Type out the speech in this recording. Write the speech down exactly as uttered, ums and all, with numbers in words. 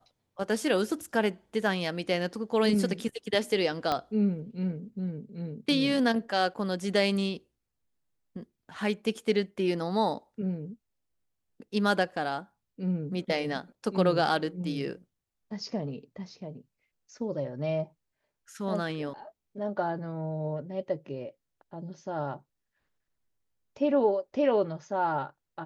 私ら嘘つかれてたんやみたいなところにちょっと気づき出してるやんか。うん、うん、うん、うん、っていう、なんかこの時代にん入ってきてるっていうのもうん、今だからうん、みたいなところがあるっていう。確かに、確かに。そうだよね。そうなんよ。なんかあのー、何やったっけ、あのさ、テロ、テロのさ、あ